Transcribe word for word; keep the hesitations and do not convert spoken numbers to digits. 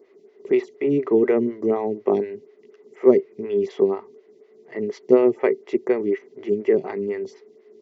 Crispy Golden Brown Bun, Fried Mee Sua and Stir Fried Chicken with Ginger Onions